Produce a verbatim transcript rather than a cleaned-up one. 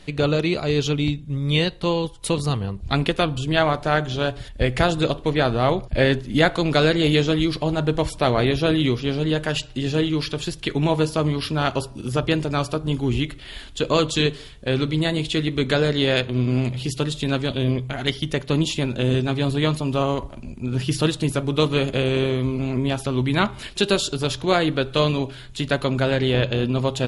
galerii, a jeżeli nie, to co w zamian? Ankieta brzmiała tak, że każdy odpowiadał, jaką galerię, jeżeli już ona by powstała, jeżeli już, jeżeli jakaś, jeżeli już te wszystkie umowy są już na, zapięte na ostatni guzik, czy, o, czy lubinianie chcieliby galerię um, historycznie, nawią- architektonicznie y, nawiązującą do historycznej zabudowy y, miasta Lubina, czy też ze szkła i betonu, czyli taką galerię y, nowoczesną.